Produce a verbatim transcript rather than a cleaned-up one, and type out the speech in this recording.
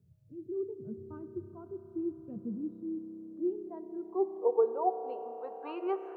including a spicy cottage cheese preparation, green lentil cooked over low flame with various